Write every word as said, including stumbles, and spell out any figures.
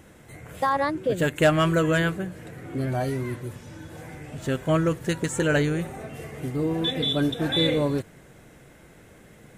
तारान के। अच्छा, क्या मामला हुआ यहाँ पे? लड़ाई हुई थी। अच्छा, कौन लोग थे, किससे लड़ाई हुई? दो, एक बंटू थे, वो